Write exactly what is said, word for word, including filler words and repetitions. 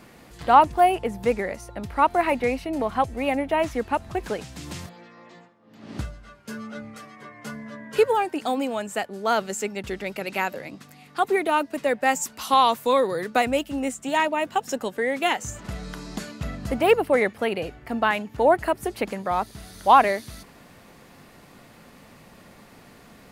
Dog play is vigorous, and proper hydration will help re-energize your pup quickly. People aren't the only ones that love a signature drink at a gathering. Help your dog put their best paw forward by making this D I Y Pupsicle for your guests. The day before your playdate, combine four cups of chicken broth, water,